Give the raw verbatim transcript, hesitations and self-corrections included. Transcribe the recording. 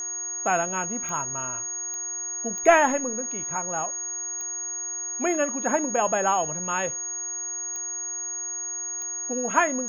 แต่ละงานที่ผ่านมากูแก้ให้มึงตั้งกี่ครั้งแล้วไม่งั้นกูจะให้มึงไปเอาใบลาออกมาทำไมกูให้มึง